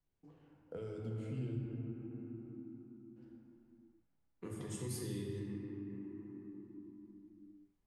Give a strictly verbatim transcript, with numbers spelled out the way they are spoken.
Euh, depuis, Euh, franchement, c'est